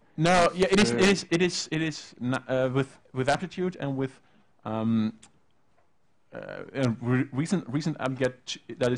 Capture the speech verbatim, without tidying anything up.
No, yeah, it is. Uh, it is. It is. It is uh, with with aptitude and with um, uh, and re recent recent abject that is.